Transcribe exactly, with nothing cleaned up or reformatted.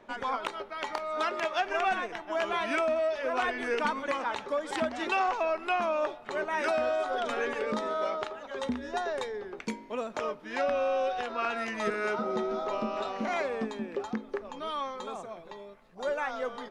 When everybody, we're like, we're like in Africa. No, no. We're like, hey. No, no. We're like,